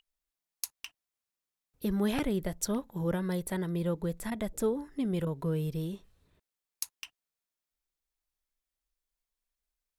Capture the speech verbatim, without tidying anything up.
ĩmwe harĩ ithatũ kũhũra maita na mĩrongo ĩtandatũ nĩ mĩrongo ĩrĩ.